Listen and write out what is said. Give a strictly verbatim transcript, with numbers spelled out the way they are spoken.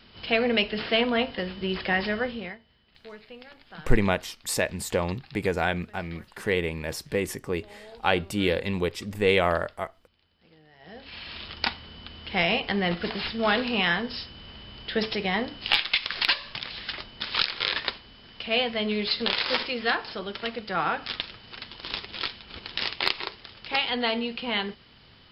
Okay, we're going to make the same length as these guys over here. Fourth finger on thumb. Pretty much set in stone, because I'm I'm creating this basically idea in which they are, are like this. Okay, and then put this in one hand, twist again. Okay, and then you're just going to twist these up so it looks like a dog. Okay, and then you can